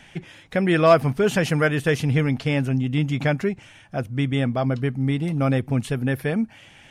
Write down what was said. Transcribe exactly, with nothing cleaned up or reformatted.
Coming to you live from First Nation radio station here in Cairns on Yidinji country. That's B B M Bama Bip Media, ninety-eight point seven F M.